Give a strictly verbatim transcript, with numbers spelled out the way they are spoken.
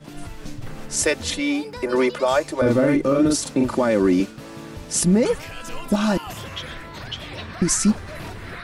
said she in reply to my very earnest inquiry. Smith? Why? You see?